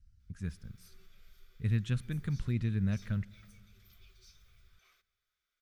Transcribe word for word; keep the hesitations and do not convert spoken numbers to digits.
existence. It had just been completed in that country